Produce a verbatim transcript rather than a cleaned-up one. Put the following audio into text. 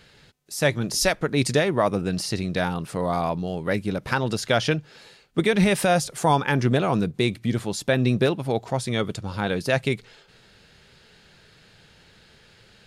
segment separately today rather than sitting down for our more regular panel discussion. We're going to hear first from Andrew Miller on the big, beautiful spending bill before crossing over to Mihailo Zekic.